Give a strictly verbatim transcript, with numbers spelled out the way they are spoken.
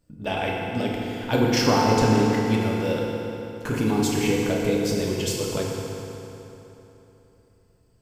that I, like, I would try to make, you know, the Cookie Monster shaped cupcakes, and they would just look like